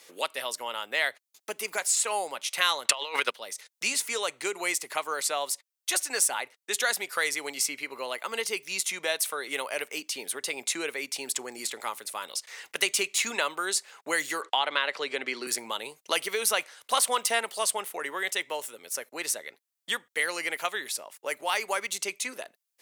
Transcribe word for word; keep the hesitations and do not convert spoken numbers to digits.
what the hell's going on there. But they've got so much talent all over the place. These feel like good ways to cover ourselves. Just an aside, this drives me crazy when you see people go like, I'm going to take these two bets for, you know, out of eight teams. We're taking two out of eight teams to win the Eastern Conference Finals. But they take two numbers where you're automatically going to be losing money. Like if it was like plus one ten and plus one forty, we're going to take both of them. It's like, wait a second. You're barely going to cover yourself. Like why, why would you take two then?